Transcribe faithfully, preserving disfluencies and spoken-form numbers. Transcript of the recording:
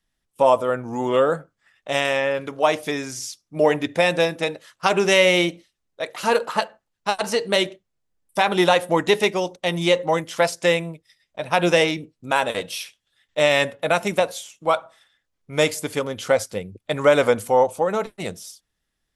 father and ruler, and the wife is more independent. And how do they, like, how, do, how, how does it make family life more difficult and yet more interesting? And how do they manage? And and I think that's what makes the film interesting and relevant for, for an audience.